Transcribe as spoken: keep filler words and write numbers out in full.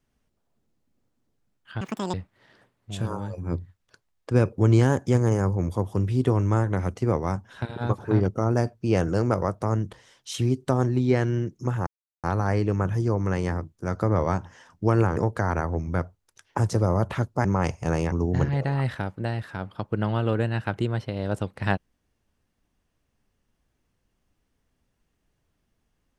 ครับเข้าใจเลยโอ้ใช่ครับแต่แบบวันเนี้ยยังไงอะผมขอบคุณพี่โดนมากนะครับที่แบบว่าครับมาครับคุยแล้วก็แลกเปลี่ยนเรื่องแบบว่าตอนชีวิตตอนเรียนมหาลัยหรือมัธยมอะไรเงี้ยครับแล้วก็แบบว่าวันหลังโอกาสอะผมแบบอาจจะแบบว่าทักไปใหม่อะไรเงี้ยรู้เหได้มือนเดิมได้ครับได้ครับขอบคุณน้องว่าโลด้วยนะครับที่มาแชร์ประสบการณ์